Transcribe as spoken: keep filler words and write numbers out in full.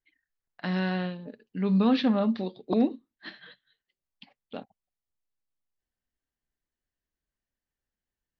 Heu, le bon chemin pour où? Ça.